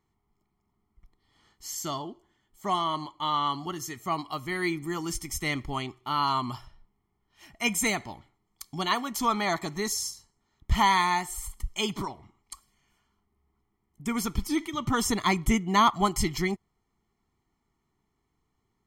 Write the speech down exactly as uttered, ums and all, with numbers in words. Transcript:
So, from, um, what is it, from a very realistic standpoint, um, example, when I went to America this past April, there was a particular person I did not want to drink